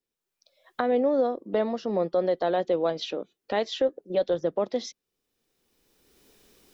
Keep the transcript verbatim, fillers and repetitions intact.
A menudo vemos un montón de tablas de windsurf, kitesurf y otros deportes similares.